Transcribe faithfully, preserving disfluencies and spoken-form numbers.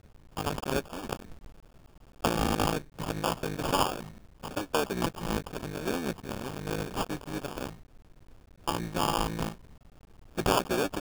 and I said, oh, um, I had nothing to say. I think they're in the committee and the illness and the this and that. And um, the guy said,